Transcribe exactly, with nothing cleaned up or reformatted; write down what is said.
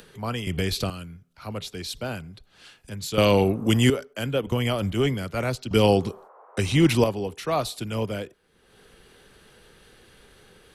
money based on how much they spend. And so when you end up going out and doing that, that has to build a huge level of trust to know that